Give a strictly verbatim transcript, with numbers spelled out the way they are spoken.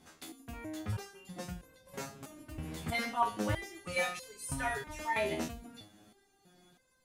And about when did we actually start training?